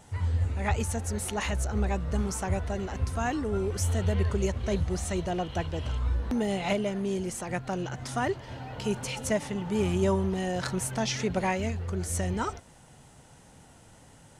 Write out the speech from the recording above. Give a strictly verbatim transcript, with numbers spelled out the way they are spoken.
رئيسة مصلحة أمراض الدم وسرطان الأطفال وأستاذة بكلية الطب والصيدلة بالدار البيضاء. يوم عالمي لسرطان الأطفال كيتحتفل به يوم خمسطاش فبراير كل سنة.